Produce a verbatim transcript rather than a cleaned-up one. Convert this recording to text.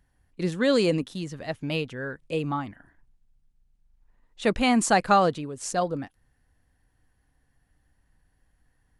It is really in the keys of F major, A minor. Chopin's psychology was seldom